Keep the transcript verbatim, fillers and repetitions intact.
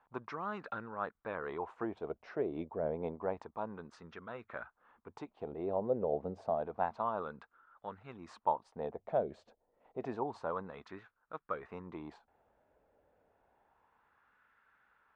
The dried unripe berry or fruit of a tree growing in great abundance in Jamaica, particularly on the northern side of that island, on hilly spots near the coast. It is also a native of both Indies.